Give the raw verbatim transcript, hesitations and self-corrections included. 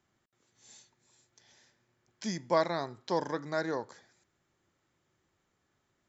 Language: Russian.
ты баран тор рагнарек